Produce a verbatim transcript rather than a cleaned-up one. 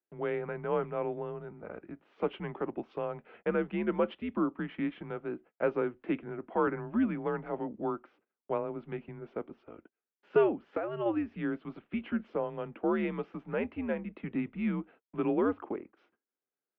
way, and I know I'm not alone in that. It's such an incredible song, and I've gained a much deeper appreciation of it as I've taken it apart and really learned how it works while I was making this episode. So, Silent All These Years was a featured song on Tori Amos' nineteen ninety-two debut, Little Earthquakes.